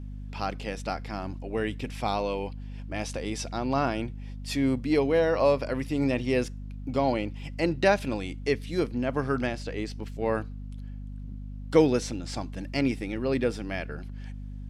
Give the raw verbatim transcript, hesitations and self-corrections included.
podcast dot com, where you could follow Master Ace online to be aware of everything that he has going. And definitely, if you have never heard Master Ace before, go listen to something, anything. It really doesn't matter.